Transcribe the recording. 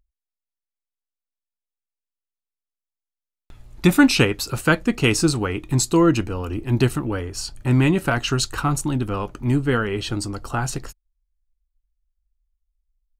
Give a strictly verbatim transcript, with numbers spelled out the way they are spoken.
Different shapes affect the case's weight and storage ability in different ways, and manufacturers constantly develop new variations on the classic